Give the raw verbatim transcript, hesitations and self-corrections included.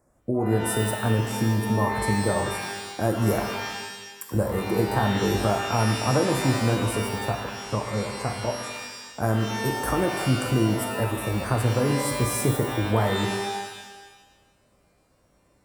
audiences and achieve marketing goals. Uh, yeah, look, it, it can be, but um, I don't know if you've noticed this with chatbot. Uh, chatbot. Um, it kind of concludes everything. It has a very specific way